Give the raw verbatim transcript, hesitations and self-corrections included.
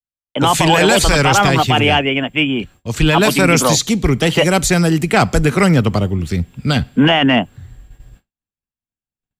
Ενώ ο φιλελεύθερος τα έχει πάρει άδεια για να φύγει. Ο φιλελεύθερος της Κύπρου τα έχει και... γράψει αναλυτικά. Πέντε χρόνια το παρακολουθεί. Ναι, ναι. ναι.